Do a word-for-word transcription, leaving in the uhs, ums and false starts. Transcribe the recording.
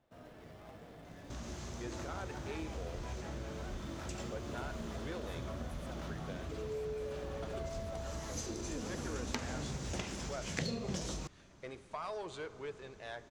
Is God able, but not willing, to prevent? The Icarus asks the question, and he follows it with an act